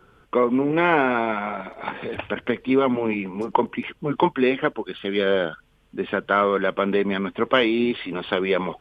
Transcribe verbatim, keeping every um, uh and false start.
con una perspectiva muy muy compleja, muy compleja porque se había desatado la pandemia en nuestro país y no sabíamos